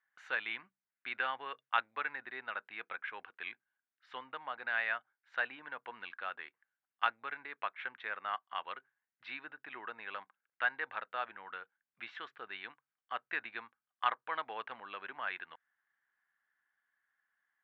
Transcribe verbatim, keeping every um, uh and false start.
സലീം പിതാവ് അക്ബറിനെതിരെ നടത്തിയ പ്രക്ഷോഭത്തിൽ സ്വന്തം മകനായ സലീമിനൊപ്പം നിൽക്കാതെ അക്ബറിന്റെ പക്ഷം ചേർന്ന അവർ ജീവിതത്തിലുടനീളം തന്റെ ഭർത്താവിനോട് വിശ്വസ്തതയും അത്യധികം അർപ്പണബോധമുള്ളവരുമായിരുന്നു.